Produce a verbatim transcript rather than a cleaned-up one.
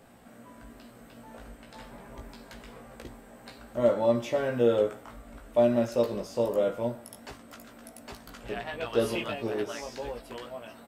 Alright, well I'm trying to find myself an assault rifle. Yeah, I have it doesn't look like bullets, you want it.